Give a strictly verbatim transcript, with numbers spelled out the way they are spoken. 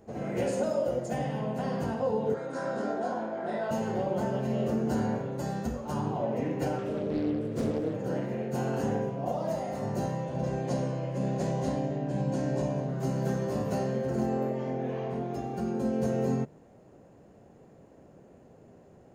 This whole town I hold her down the line. Oh, you got to do the drinking time. Oh, yeah.